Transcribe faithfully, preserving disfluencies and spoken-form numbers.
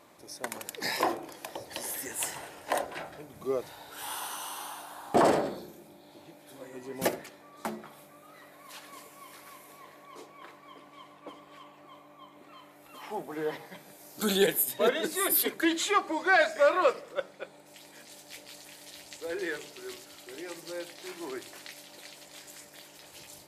Это самое. Пиздец. Гад. Твоя зима. Фу, бля. Блять. Борисюшек, ты че пугаешь народ? Залез, блин. Хрен знает фигой.